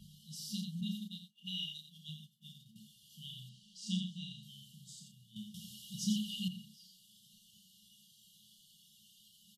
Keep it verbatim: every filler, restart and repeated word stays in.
a significant pain coming from, from something or from someone. It's not peace.